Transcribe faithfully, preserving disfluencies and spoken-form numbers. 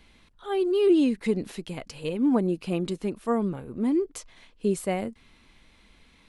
"I knew you couldn't forget him when you came to think for a moment," he said.